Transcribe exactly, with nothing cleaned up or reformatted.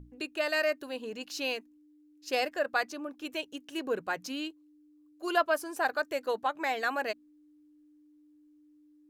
गड्डी केल्या रे तुवें ही रिक्षेंत? शॅर करपाची म्हूण कितें इतली भरपाची? कुलो पासून सारको तेंकोवपाक मेळना मरे.